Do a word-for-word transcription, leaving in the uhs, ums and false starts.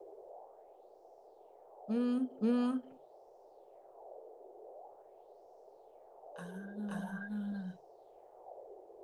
Hum, hum. Ah.